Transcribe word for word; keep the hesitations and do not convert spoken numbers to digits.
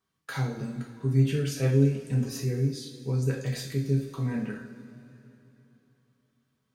Cowling, who features heavily in the series, was the executive commander.